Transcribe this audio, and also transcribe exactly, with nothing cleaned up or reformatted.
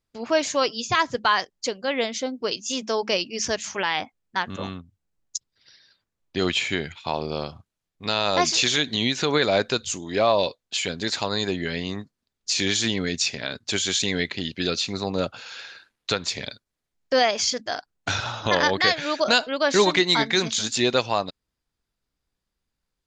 不会说一下子把整个人生轨迹都给预测出来那种。嗯，有趣，好的。那但是其实你预测未来的主要选这个超能力的原因，其实是因为钱，就是是因为可以比较轻松的赚钱。对，是的。那 OK，那如果那如果是如果给你一个啊，你先说。更直接的话呢？